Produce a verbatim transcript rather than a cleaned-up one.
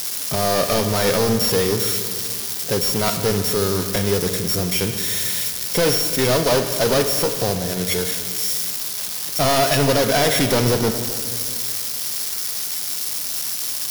uh, of my own save that's not been for any other consumption. Because, you know, I, I like Football Manager. Uh, and what I've actually done is I've been